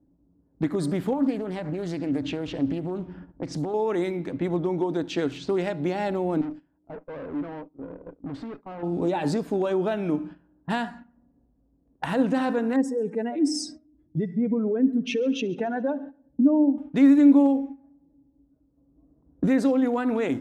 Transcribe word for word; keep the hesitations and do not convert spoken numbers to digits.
Because before they don't have music in the church, and people, it's boring, people don't go to church. So you have piano and, uh, you know, موسيقى ويعزفوا ويغنوا. ها؟ هل ذهب الناس إلى الكنائس؟ Did people went to church in Canada? No, they didn't go. There's only one way.